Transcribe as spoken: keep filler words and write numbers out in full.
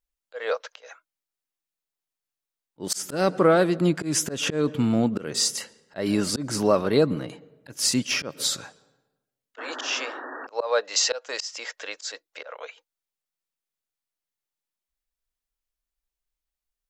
Рётке. Уста праведника источают мудрость, а язык зловредный отсечется. Притчи, глава десятая, стих тридцать первый.